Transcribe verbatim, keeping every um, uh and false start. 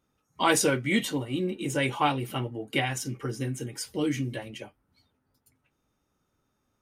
Isobutylene is a highly flammable gas and presents an explosion danger.